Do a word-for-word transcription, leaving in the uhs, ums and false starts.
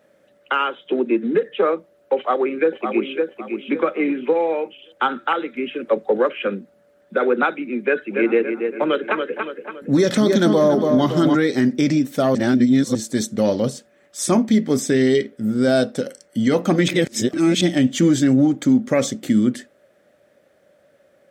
as to the nature of our investigation, investigation. because it involves an allegation of corruption that will not be investigated under the Constitution. We are talking about one hundred eighty thousand United dollars. Some people say that your commission is and choosing who to prosecute